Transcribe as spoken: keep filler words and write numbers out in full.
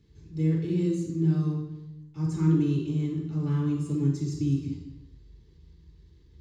There is no autonomy in allowing someone to speak.